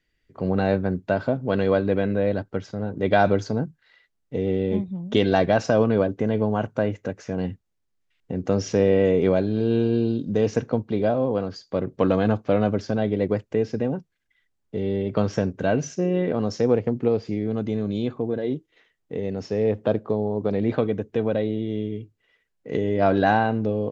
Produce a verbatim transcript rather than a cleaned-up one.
como una desventaja, bueno, igual depende de las personas, de cada persona, eh, Ujú. que en la casa uno igual tiene como hartas distracciones. Entonces, igual debe ser complicado, bueno, s- por, por lo menos para una persona que le cueste ese tema, eh, concentrarse, o no sé, por ejemplo, si uno tiene un hijo por ahí, eh, no sé, estar como con el hijo que te esté por ahí eh, hablando